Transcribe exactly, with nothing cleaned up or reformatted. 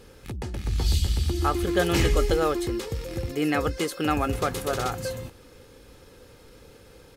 Africa నుండి కొత్తగా వచ్చింది, దీన్ని ఎవరు తీసుకున్నా వన్ ఫార్టీ ఫోర్ అవర్స్.